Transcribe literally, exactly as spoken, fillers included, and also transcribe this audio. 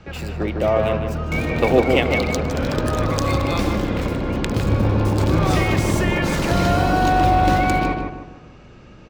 She's a great dog, and the whole camp.